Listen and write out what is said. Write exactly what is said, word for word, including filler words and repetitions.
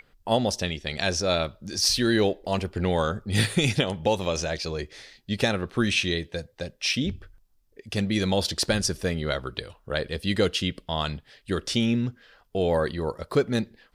almost anything. As a serial entrepreneur, you know, both of us actually, you kind of appreciate that that cheap can be the most expensive thing you ever do, right? If you go cheap on your team or your equipment